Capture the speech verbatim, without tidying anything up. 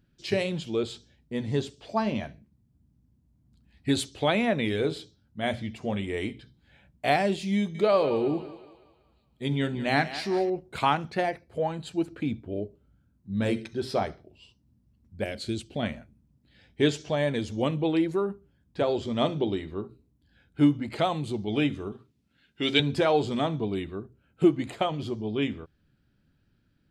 changeless in his plan. His plan is, Matthew twenty-eight, as you go in your natural contact points with people, make disciples. That's his plan. His plan is one believer tells an unbeliever, who becomes a believer, who then tells an unbeliever, who becomes a believer.